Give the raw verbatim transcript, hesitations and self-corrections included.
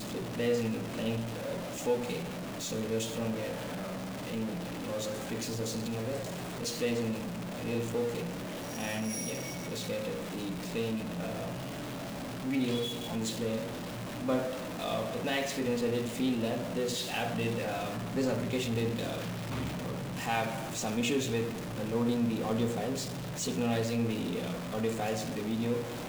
It plays in uh, four K, so you just don't get uh, any loss of pixels or something like that. This plays in real four K, and yeah, just get the clean uh, videos on this player. But uh, with my experience, I did feel that this app did, uh, this application did uh, have some issues with uh, loading the audio files, synchronizing the uh, audio files with the video,